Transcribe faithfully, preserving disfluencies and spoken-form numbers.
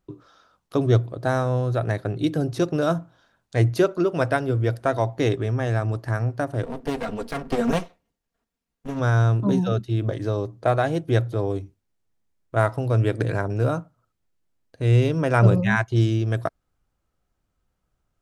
Công việc của tao dạo này còn ít hơn trước nữa. Ngày trước lúc mà tao nhiều việc tao có kể với mày là một tháng tao phải ô tê cả một trăm tiếng ấy. Nhưng mà Ừ. bây giờ thì bảy giờ tao đã hết việc rồi và không còn việc để làm nữa. Thế mày làm ở Ừ. nhà thì mày quản